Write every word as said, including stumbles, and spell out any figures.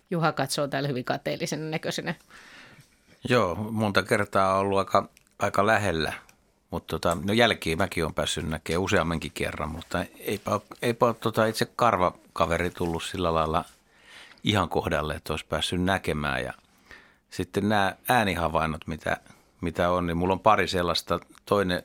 Juha katsoo täällä hyvin kateellisen näköisenä. Joo, monta kertaa on ollut aika, aika lähellä, mutta tota, no jälkiin mäkin olen päässyt näkemään useammankin kerran, mutta eipä, eipä ole tota itse karvakaveri tullut sillä lailla ihan kohdalle, että olisi päässyt näkemään. Ja sitten nämä äänihavainnot, mitä, mitä on, niin mulla on pari sellaista. Toinen